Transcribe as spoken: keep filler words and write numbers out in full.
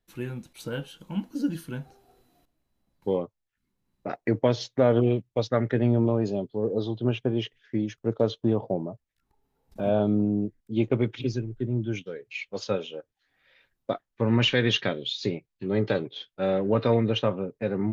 diferente, percebes? É uma coisa diferente. Boa. Pá, eu posso dar, posso dar um bocadinho o meu exemplo. As últimas férias que fiz, por acaso fui a Roma, ahm, e acabei por fazer um bocadinho dos dois. Ou seja, pá, foram umas férias caras, sim. No entanto, ah, o hotel onde eu estava era